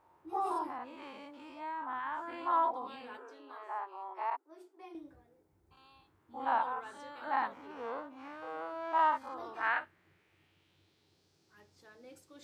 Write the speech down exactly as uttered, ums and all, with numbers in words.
West Bengal. আচ্ছা, next question.